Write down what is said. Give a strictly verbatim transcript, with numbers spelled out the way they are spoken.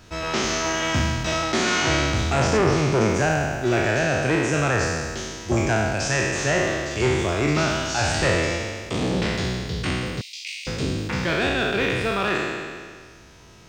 Esteu sintonitzant la cadena tretze Maresme, vuitanta-set set F M Estèreo. Cadena tretze Maresme.